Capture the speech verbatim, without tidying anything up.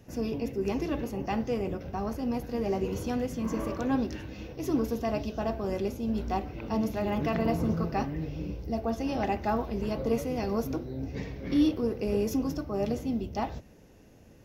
Soy estudiante y representante del octavo semestre de la División de Ciencias Económicas. Es un gusto estar aquí para poderles invitar a nuestra gran carrera cinco K, la cual se llevará a cabo el día trece de agosto, y eh, es un gusto poderles invitar